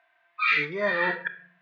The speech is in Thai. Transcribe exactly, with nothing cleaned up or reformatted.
ไอ้เหี้ยลูก